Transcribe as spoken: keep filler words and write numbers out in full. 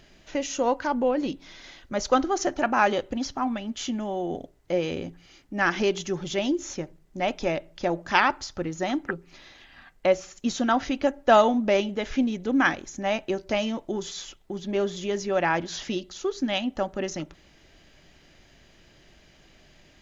fechou, acabou ali. Mas quando você trabalha, principalmente no, é, na rede de urgência, né, que é, que é o CAPS, por exemplo, é, isso não fica tão bem definido mais, né? Eu tenho os, os meus dias e horários fixos, né? Então, por exemplo,